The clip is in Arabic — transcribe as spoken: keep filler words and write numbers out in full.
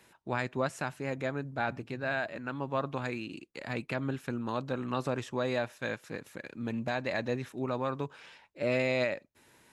وهيتوسع فيها جامد بعد كده، انما برضه هي... هيكمل في المواد النظري شوية في... في... في من بعد اعدادي في اولى برضه. آه